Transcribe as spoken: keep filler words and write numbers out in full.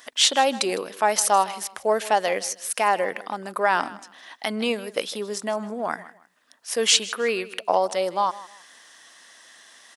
What should I do if I saw his poor feathers scattered on the ground, and knew that he was no more? So she grieved all day long.